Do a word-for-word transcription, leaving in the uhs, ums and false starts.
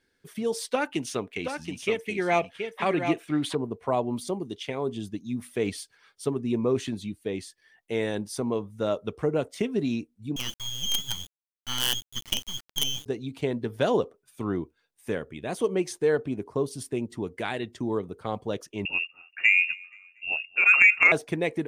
feel stuck in some cases. Stuck in you can't figure cases. out you can't how to out. get through some of the problems, some of the challenges that you face, some of the emotions you face, and some of the, the productivity you that you can develop through therapy. That's what makes therapy the closest thing to a guided tour of the complex in has connected